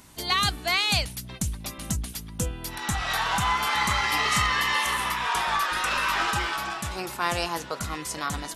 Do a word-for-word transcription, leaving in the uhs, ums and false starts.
La vez. I think Friday has become synonymous